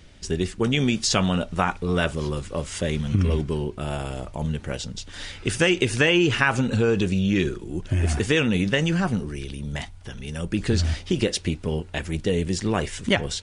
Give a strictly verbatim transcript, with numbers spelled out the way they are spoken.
that if when you meet someone at that level of, of fame and global uh, omnipresence, if they if they haven't heard of you, yeah. if, if they don't know you, then you haven't really met them, you know, because yeah. he gets people every day of his life, of yeah. course.